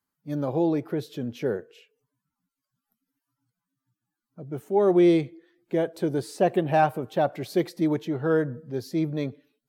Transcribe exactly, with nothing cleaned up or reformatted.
in the Holy Christian Church. Before we get to the second half of chapter sixty, which you heard this evening